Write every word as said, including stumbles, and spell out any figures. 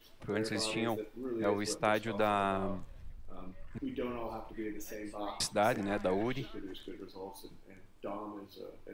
Antes eles tinham é, o estádio da cidade, né, da U R I.